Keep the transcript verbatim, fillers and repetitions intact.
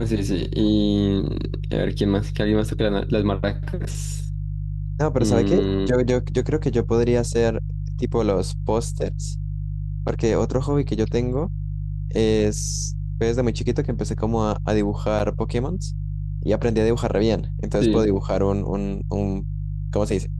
Sí, sí. Y a ver, ¿quién más? ¿Que alguien más toque la- las maracas? No, pero ¿sabe qué? Mm, Yo, yo, yo creo que yo podría hacer tipo los pósters, porque otro hobby que yo tengo es, fue desde muy chiquito que empecé como a, a dibujar Pokémon y aprendí a dibujar re bien. Entonces puedo sí. dibujar un, un, un, ¿cómo se dice?